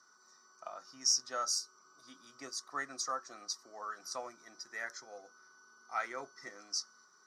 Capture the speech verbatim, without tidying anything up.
Uh, he suggests, he, he gives great instructions for installing into the actual I O pins